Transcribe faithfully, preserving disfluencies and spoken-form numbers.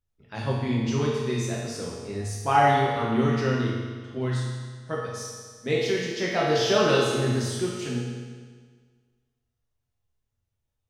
I hope you enjoyed today's episode and inspire you on your journey towards purpose. Make sure to check out the show notes in the description